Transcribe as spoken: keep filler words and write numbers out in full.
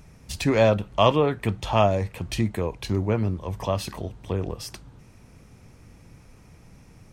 To add Ada Gattai Katiko to the Women of Classical playlist.